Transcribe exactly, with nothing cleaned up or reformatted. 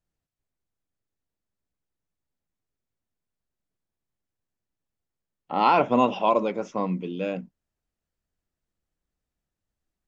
عارف انا الحوار ده قسما بالله.